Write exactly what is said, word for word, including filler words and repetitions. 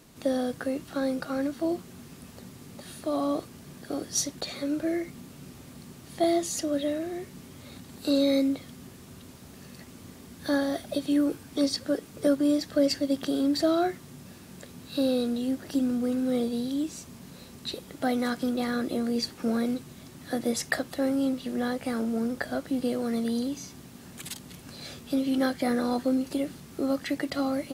the Grapevine Carnival, the Fall, oh, September Fest, whatever, and uh, if you, there'll be this place where the games are, and you can win one of these by knocking down at least one of this cup throwing game. If you knock down one cup, you get one of these. And if you knock down all of them, you get an electric guitar.